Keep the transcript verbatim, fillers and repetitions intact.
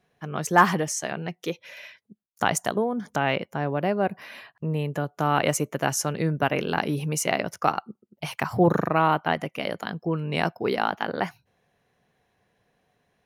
hän olisi lähdössä jonnekin taisteluun tai, tai whatever, niin tota, ja sitten tässä on ympärillä ihmisiä, jotka ehkä hurraa tai tekee jotain kunniakujaa tälle